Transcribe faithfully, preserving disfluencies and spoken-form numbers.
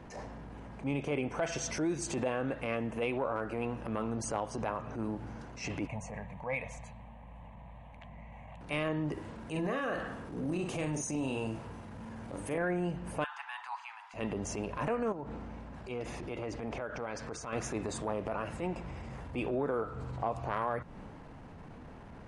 communicating precious truths to them, and they were arguing among themselves about who should be considered the greatest. And in that, we can see a very fundamental human tendency. I don't know if it has been characterized precisely this way, but I think the order of priority